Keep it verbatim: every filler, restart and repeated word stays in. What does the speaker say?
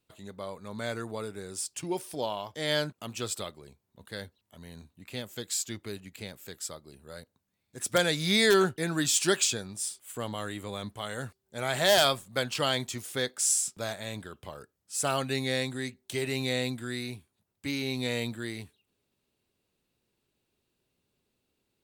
talking about, no matter what it is, to a flaw, and I'm just ugly, okay? I mean, you can't fix stupid, you can't fix ugly, right? It's been a year in restrictions from our evil empire, and I have been trying to fix that anger part. Sounding angry, getting angry, being angry.